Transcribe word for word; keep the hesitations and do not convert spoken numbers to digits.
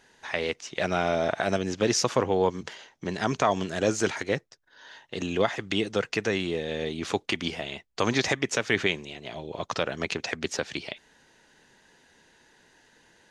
حياتي. انا انا بالنسبه لي السفر هو م- من امتع ومن ألذ الحاجات اللي الواحد بيقدر كده ي- يفك بيها يعني. طب انت بتحبي تسافري فين يعني، او اكتر اماكن بتحبي تسافريها يعني؟